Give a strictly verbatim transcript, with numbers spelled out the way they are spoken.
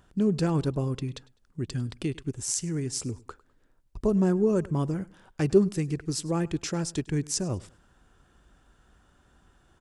"No doubt about it," returned Kit with a serious look. "Upon my word, Mother, I don't think it was right to trust it to itself."